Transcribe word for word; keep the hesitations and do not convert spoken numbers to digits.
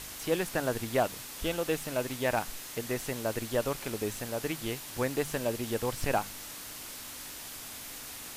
Cielo está enladrillado. ¿Quién lo desenladrillará? El desenladrillador que lo desenladrille, buen desenladrillador será.